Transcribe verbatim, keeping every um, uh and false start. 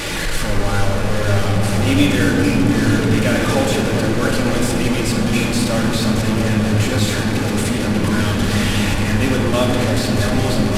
for a while. Or, um, maybe they're, they're, they got a culture that they're working with. Maybe it's a mission start or something, and they're just trying to get their feet on the ground. And they would love to have some tools